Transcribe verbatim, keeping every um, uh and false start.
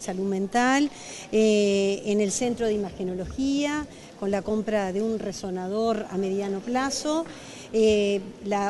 Salud mental, eh, en el Centro de Imagenología, con la compra de un resonador a mediano plazo, eh, la